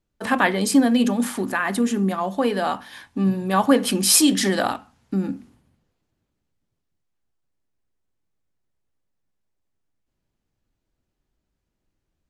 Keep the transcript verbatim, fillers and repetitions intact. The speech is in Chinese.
他把人性的那种复杂，就是描绘的，嗯，描绘的挺细致的，嗯。